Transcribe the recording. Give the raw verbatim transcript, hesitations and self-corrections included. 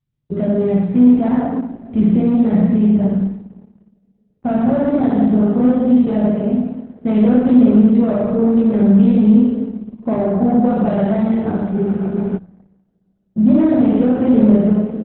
mia sita tisini na sita. Pamoja na vitongoji vyake, Nairobi ni mji wa kumi na mbili kwa ukubwa barani Afrika. Jina Nairobi limetokana